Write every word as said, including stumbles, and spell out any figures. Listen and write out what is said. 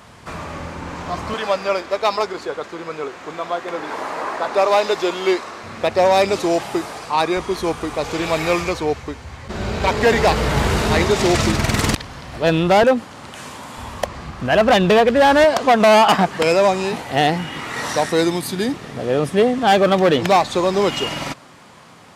കസ്തൂരി മഞ്ഞൾ, ഇതൊക്കെ നമ്മളെ കൃഷിയാണ്. കസ്തൂരി മഞ്ഞൾ, കുന്നമ്പാക്കിൻ്റെ കറ്റാർവാഴിൻ്റെ ജെല്ല്, കറ്റാർവാഴിൻ്റെ സോപ്പ്, ആര്യപ്പ് സോപ്പ്, കസ്തൂരി മഞ്ഞളിൻ്റെ സോപ്പ്, കക്കരിക്ക അതിൻ്റെ സോപ്പ്. അപ്പോൾ എന്തായാലും എന്തായാലും ഫ്രണ്ട് പാക്കറ്റ് ഞാൻ കൊണ്ടുപോകാം. പേത വാങ്ങി ഏഹ് മുസ്ലിം മുസ്ലിം നായക്കൊണ്ട പൊടി അശ്വഗന്ധം വെച്ചോ.